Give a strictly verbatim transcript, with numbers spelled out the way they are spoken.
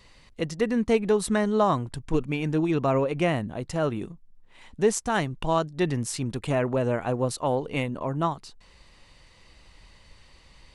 It didn't take those men long to put me in the wheelbarrow again, I tell you. This time Pod didn't seem to care whether I was all in or not.